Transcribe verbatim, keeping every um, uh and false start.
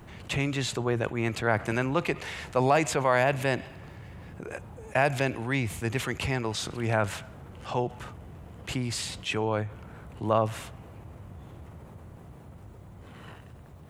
Changes the way that we interact. And then look at the lights of our Advent, Advent wreath, the different candles that we have: hope, peace, joy, love.